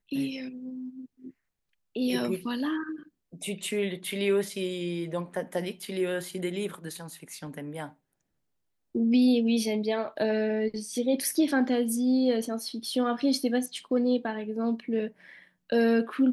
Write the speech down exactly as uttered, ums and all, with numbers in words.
Et, euh, et Et euh, puis, voilà. tu, tu, tu lis aussi, donc tu as dit que tu lis aussi des livres de science-fiction, t'aimes bien? Oui, oui, j'aime bien. Euh, je dirais tout ce qui est fantasy, euh, science-fiction. Après, je sais pas si tu connais, par exemple, euh, Cruel